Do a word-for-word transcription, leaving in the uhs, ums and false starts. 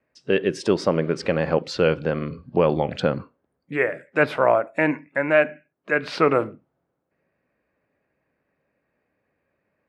it's still something that's going to help serve them well long term. Yeah, that's right. And and that that's sort of